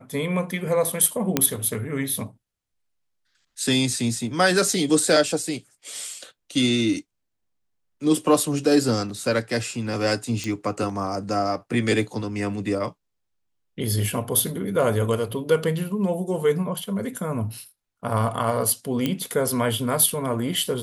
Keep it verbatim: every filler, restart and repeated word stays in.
tem mantido relações com a Rússia, você viu isso? Sim, sim, sim. Mas assim, você acha assim que nos próximos dez anos, será que a China vai atingir o patamar da primeira economia mundial? Existe uma possibilidade. Agora, tudo depende do novo governo norte-americano. A- As políticas mais nacionalistas